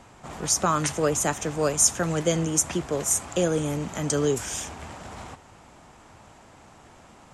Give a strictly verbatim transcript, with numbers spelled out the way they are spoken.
responds voice after voice from within these peoples, alien and aloof.